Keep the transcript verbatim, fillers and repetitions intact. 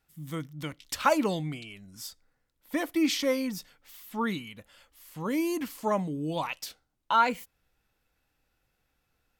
the the title means. Fifty Shades Freed. Freed from what? I... Th-